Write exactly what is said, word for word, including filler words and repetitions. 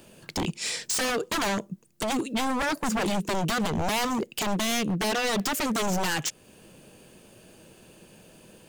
So, you know, you, you work with what you've been given. Men can be better at different things naturally.